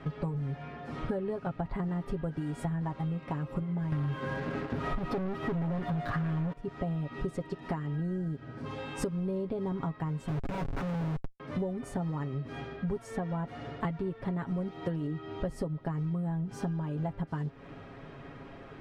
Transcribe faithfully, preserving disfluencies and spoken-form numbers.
ตนเพื่อเลือกเอาประธานาธิบดีสหรัฐอเมริกาคนใหม่ถ้าจะมีขึ้นในวันอังคารที่แปดพฤศจิกายนนี้สมเด็จได้นำเอาการสัมภาษณ์วงสวรรค์บุตรสวัสดิ์อดีตคณะมนตรีผสมการเมืองสมัยรัฐบาล